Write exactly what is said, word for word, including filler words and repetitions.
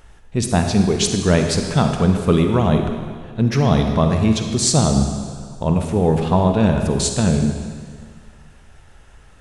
is that in which the grapes are cut when fully ripe, and dried by the heat of the sun, on a floor of hard earth or stone.